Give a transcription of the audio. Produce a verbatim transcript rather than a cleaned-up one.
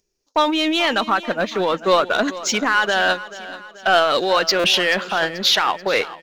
方便面的话可能是我做的，其他的呃我就是很少会